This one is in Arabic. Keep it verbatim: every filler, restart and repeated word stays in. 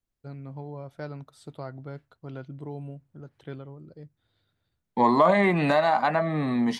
لان هو فعلا قصته عجباك، ولا البرومو ولا التريلر ولا ايه؟ والله ان انا انا مش